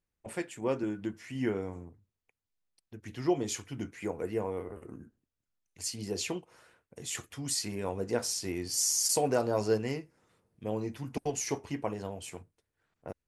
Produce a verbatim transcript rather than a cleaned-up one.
En fait, tu vois, de- depuis, euh, depuis toujours, mais surtout depuis, on va dire, euh, la civilisation, et surtout, c'est, on va dire, ces cent dernières années, mais on est tout le temps surpris par les inventions.